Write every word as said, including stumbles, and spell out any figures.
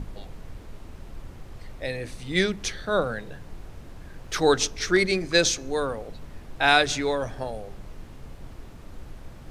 And if you turn towards treating this world as your home,